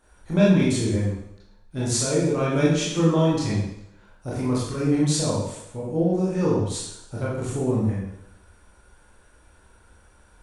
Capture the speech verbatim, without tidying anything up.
Commend me to him, and say that I should remind him that he must blame himself for all the ills that have befallen him.